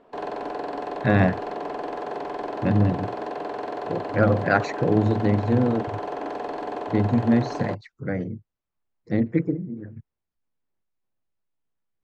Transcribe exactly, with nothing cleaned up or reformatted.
É, verdade. Eu, eu acho que eu uso desde, o- desde os meus sete, por aí. Desde pequenininho.